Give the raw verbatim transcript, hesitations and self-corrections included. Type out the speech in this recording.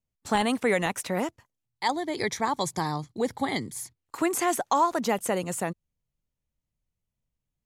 Planning for your next trip? Elevate your travel style with Quince. Quince has all the jet-setting essentials.